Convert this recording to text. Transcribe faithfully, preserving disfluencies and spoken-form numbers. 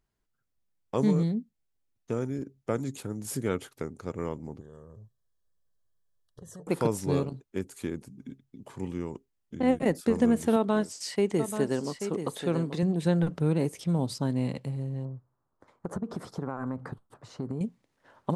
Hı Ama hı. yani bence kendisi gerçekten karar almalı ya. Çok Kesinlikle fazla katılıyorum. etki ed- kuruluyor e, Evet, bir de insanların mesela ben üstüne. şey de hissederim. Atı- atıyorum birinin üzerinde böyle etkim olsa hani e, ya tabii ki fikir vermek kötü bir şey değil.